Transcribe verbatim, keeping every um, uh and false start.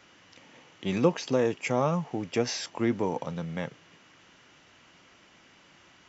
IT looks like A child who just scribbled on A map